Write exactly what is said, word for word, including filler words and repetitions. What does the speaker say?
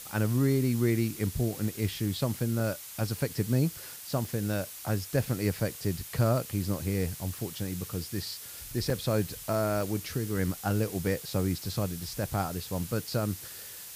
and a really, really important issue, something that has affected me, something that has definitely affected Kirk. He's not here, unfortunately, because this this episode uh, would trigger him a little bit, so he's decided to step out of this one. But um,